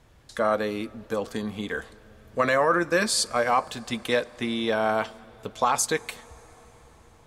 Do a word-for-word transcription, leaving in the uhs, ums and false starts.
It's got a built-in heater. When I ordered this, I opted to get the, uh, the plastic